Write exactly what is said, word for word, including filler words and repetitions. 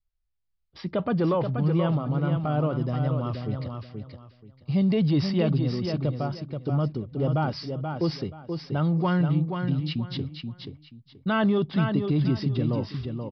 Osikapa jollof bụ nri ama ama na mpaghara ọdịda anyanwụ Afrịka. Ihe ndị eji esi ya gụnyere osikapa, tomato, yabasị, ose na ngwa nri dị iche iche. Naanị otu ite ka eji esi jollof,